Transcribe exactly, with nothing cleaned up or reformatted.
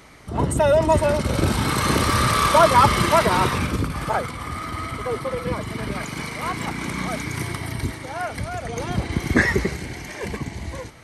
Passando, passando. Devagar, devagar. Vai. Toda, toda linha, toda linha. Vai.